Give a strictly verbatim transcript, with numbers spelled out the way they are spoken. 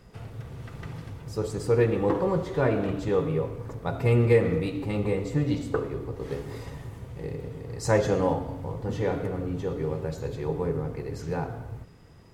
そしてそれに最も近い日曜日を、まあ、権限日、権限終日ということで、えー、最初の年明けの日曜日を私たち覚えるわけですが、